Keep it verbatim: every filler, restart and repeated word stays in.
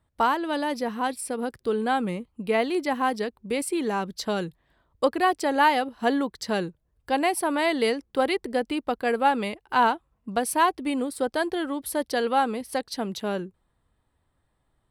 पालवला जहाजसभक तुलनामे गैली जहाजक बेसी लाभ छल, ओकरा चलायब हल्लुक छल, कने समय लेल त्वरित गति पकड़बामे आ बसात बिनु स्वतन्त्र रूपसँ चलबामे सक्षम छल।